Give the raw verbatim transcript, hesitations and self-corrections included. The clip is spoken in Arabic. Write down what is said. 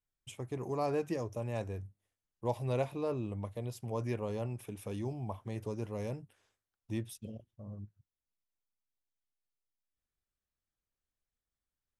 مش فاكر اولى اعدادي او تانية اعدادي. رحنا رحلة لمكان اسمه وادي الريان في الفيوم، محمية وادي الريان. دي بصراحة